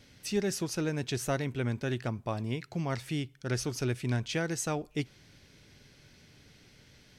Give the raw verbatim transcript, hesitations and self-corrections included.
ții resursele necesare implementării campaniei, cum ar fi resursele financiare sau